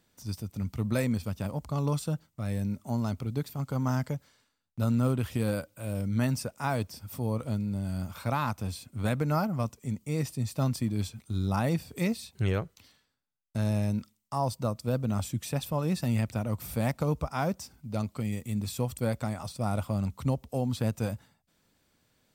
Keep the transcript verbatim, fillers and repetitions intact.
dus dat er een probleem is wat jij op kan lossen, waar je een online product van kan maken, dan nodig je uh, mensen uit voor een uh, gratis webinar, wat in eerste instantie dus live is. Ja. En als dat webinar succesvol is en je hebt daar ook verkopen uit, dan kun je in de software kan je als het ware gewoon een knop omzetten